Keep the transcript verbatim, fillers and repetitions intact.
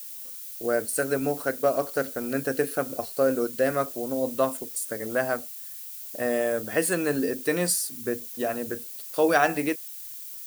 وبتستخدم مخك بقى اكتر في ان انت تفهم الاخطاء اللي قدامك ونقط ضعفه وبتستغلها. آه، بحس ان ال- التنس بت يعني بتقوي عندي جدا